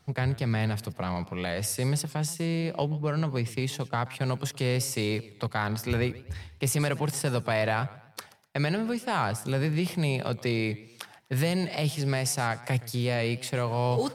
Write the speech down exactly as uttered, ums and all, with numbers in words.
Μου κάνει και εμένα αυτό το πράγμα που λες. Είμαι σε φάση όπου μπορώ να βοηθήσω κάποιον όπως και εσύ το κάνεις. Δηλαδή, και σήμερα που ήρθες εδώ πέρα, εμένα με βοηθάς. Δηλαδή, δείχνει ότι δεν έχεις μέσα κακία ή ξέρω εγώ.